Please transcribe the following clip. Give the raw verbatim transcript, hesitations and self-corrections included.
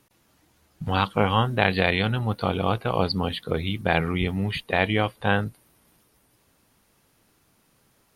محققان در جریان مطالعات آزمایشگاهی بر روی موش دریافتند